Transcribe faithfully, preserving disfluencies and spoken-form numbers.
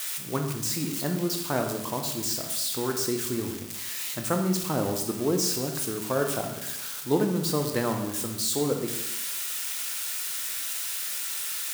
One can see endless piles of costly stuff stored safely away, and from these piles the boys select the required fabric, loading themselves down with them so that they